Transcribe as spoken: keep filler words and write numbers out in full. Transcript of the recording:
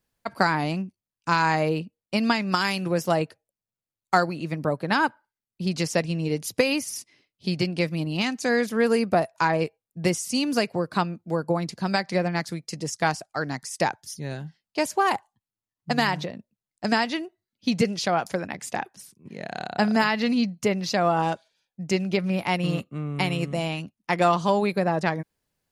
stopped crying. I, in my mind, was like, are we even broken up? He just said he needed space. He didn't give me any answers really, but I, this seems like we're come, we're going to come back together next week to discuss our next steps. Yeah. Guess what? Imagine, yeah. imagine he didn't show up for the next steps. Yeah. Imagine he didn't show up, didn't give me any, Mm-mm. anything. I go a whole week without talking.